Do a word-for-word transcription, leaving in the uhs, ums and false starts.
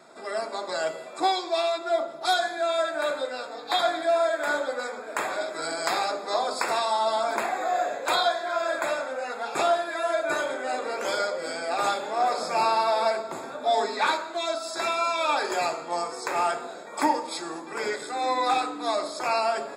Kullandım ay ay ay ay arkadaşlar. Ay ay ay ay arkadaşlar. O yakmasa yakmasa. Kurçu brycho arkadaşlar.